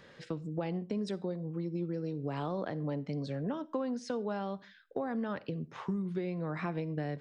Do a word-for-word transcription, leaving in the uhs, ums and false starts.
of when things are going really, really well and when things are not going so well, or I'm not improving or having the